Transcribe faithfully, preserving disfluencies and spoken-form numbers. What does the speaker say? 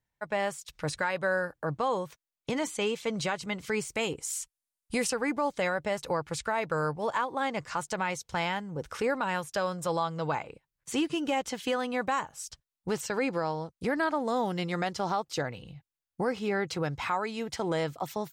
therapist, prescriber, or both in a safe and judgment-free space. Your Cerebral therapist or prescriber will outline a customized plan with clear milestones along the way, so you can get to feeling your best. With Cerebral, you're not alone in your mental health journey. We're here to empower you to live a fulfilled